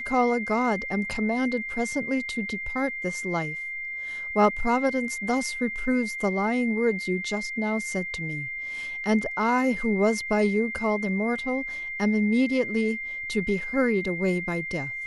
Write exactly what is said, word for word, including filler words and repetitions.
call a god, am commanded presently to depart this life. While Providence thus reproves the lying words you just now said to me, and I, who was by you called immortal, am immediately to be hurried away by death.